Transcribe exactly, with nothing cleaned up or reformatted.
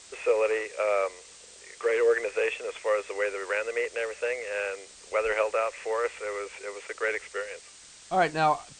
facility. Um, great organization as far as the way that we ran the meet and everything, and weather held out for us. It was it was a great experience. All right, now